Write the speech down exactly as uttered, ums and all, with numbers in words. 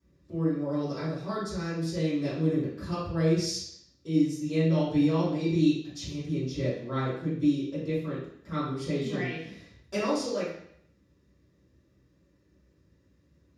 sporting world, I have a hard time saying that winning a cup race is the end-all be-all. Maybe a championship, right, could be a different conversation. Right. And also, like,